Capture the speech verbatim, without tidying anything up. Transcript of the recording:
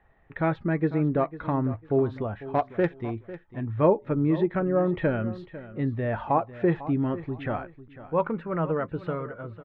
podcastmagazine.com forward slash Hot fifty and vote for Music on Your Own Terms in their Hot fifty monthly chart. Welcome to another episode of